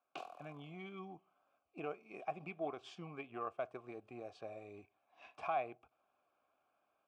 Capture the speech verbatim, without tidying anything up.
And then you, you know, I think people would assume that you're effectively a D S A type.